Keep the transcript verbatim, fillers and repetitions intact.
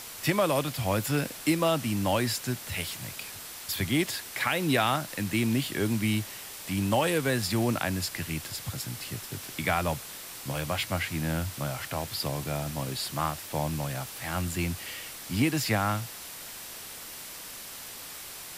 Thema lautet heute immer die neueste Technik. Es vergeht kein Jahr, in dem nicht irgendwie die neue Version eines Gerätes präsentiert wird. Egal ob neue Waschmaschine, neuer Staubsauger, neues Smartphone, neuer Fernsehen. Jedes Jahr